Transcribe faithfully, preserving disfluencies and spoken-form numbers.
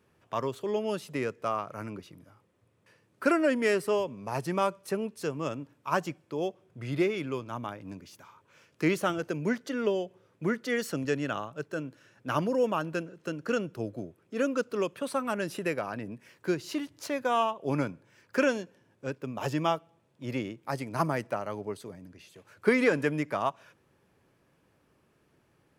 바로 솔로몬 시대였다라는 것입니다. 그런 의미에서 마지막 정점은 아직도 미래의 일로 남아있는 것이다. 더 이상 어떤 물질로, 물질 성전이나 어떤 나무로 만든 어떤 그런 도구, 이런 것들로 표상하는 시대가 아닌 그 실체가 오는 그런 어떤 마지막 일이 아직 남아있다라고 볼 수가 있는 것이죠. 그 일이 언제입니까?